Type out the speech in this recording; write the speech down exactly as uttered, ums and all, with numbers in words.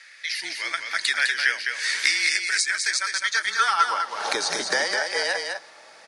chuva, né? Aqui na região. E representa exatamente a vinda da água. Porque a ideia é